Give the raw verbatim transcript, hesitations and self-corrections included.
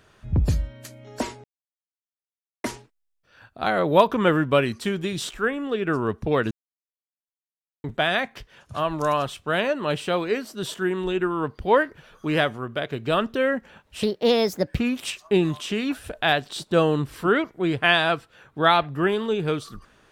All right, welcome everybody to the Stream Leader Report. Back, I'm Ross Brand. My show is the Stream Leader Report. We have Rebecca Gunter. She is the Peach in Chief at Stone Fruit. We have Rob Greenlee, host of